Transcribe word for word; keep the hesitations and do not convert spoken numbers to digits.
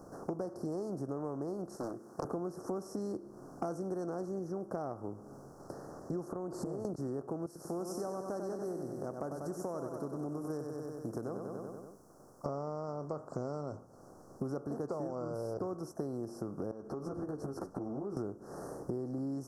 O back-end, normalmente, é como se fosse as engrenagens de um carro. E o front-end é como se fosse a lataria dele, é a parte de fora, que todo mundo vê, entendeu? Ah, bacana. Os aplicativos, então, é... todos têm isso. É, todos os aplicativos que tu usa, eles